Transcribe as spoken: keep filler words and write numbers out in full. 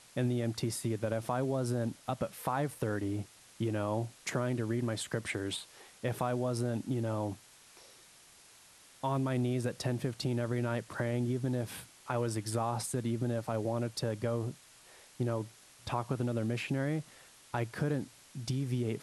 in the M T C that if I wasn't up at five thirty, you know, trying to read my scriptures, if I wasn't, you know, on my knees at ten fifteen every night praying, even if I was exhausted, even if I wanted to go, you know, talk with another missionary, I couldn't deviate